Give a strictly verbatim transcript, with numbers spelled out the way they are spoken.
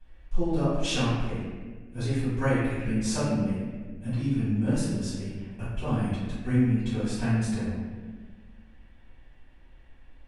pulled up sharply, as if a brake had been suddenly and even mercilessly applied to bring me to a standstill.